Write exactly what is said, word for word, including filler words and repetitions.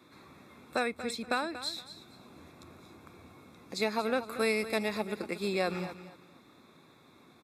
Very pretty boat. As you have a look, we're going to have a look at the um,